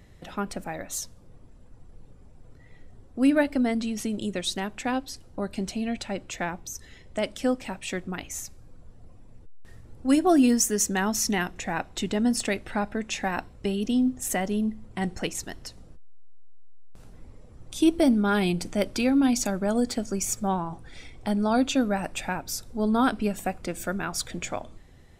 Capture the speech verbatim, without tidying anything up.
hantavirus. We recommend using either snap traps or container-type traps that kill captured mice. We will use this mouse snap trap to demonstrate proper trap baiting, setting, and placement. Keep in mind that deer mice are relatively small, and larger rat traps will not be effective for mouse control.